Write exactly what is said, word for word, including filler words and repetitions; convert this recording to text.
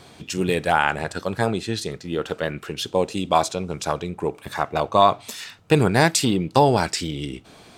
จูเลียดานะฮะเธอค่อนข้างมีชื่อเสียงทีเดียวเธอเป็น principal ที่ Boston Consulting Group นะครับแล้วก็เป็นหัวหน้าทีมโต้วาที